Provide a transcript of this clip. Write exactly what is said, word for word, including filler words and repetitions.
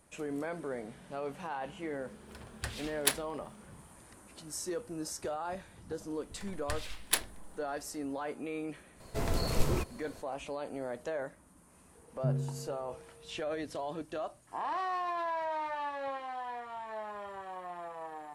Remembering that we've had here in Arizona. You can see up in the sky, it doesn't look too dark. That I've seen lightning, good flash of lightning right there. But so show you it's all hooked up.